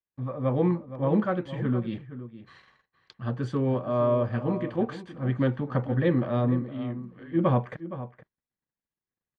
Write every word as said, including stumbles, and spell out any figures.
Warum, warum gerade Psychologie? Hat es so äh, herumgedruckst, habe ich gemeint, du, kein Problem, ähm, ich, überhaupt, überhaupt